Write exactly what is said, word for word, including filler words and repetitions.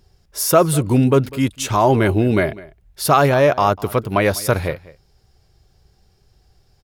سبز گنبد کی چھاؤں میں ہوں میں، سایۂ عاطفت میسر ہے۔